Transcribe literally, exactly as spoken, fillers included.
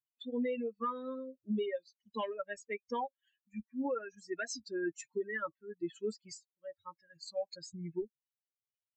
tourner le vin, mais euh, tout en le respectant. Du coup, euh, je sais pas si te, tu connais un peu des choses qui pourraient être intéressantes à ce niveau.